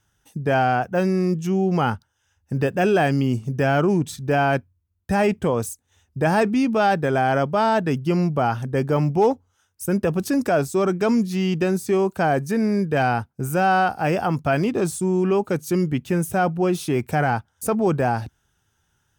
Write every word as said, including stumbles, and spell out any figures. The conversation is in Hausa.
da Ɗanjuma da Ɗanlami da Ruth da Titus da Habiba da Laraba da Gimba da Gambo sun tafi cin kasuwar Gamji don siyo kajin da za a yi amfani da su lokacin bikin Sabuwar Shekara, saboda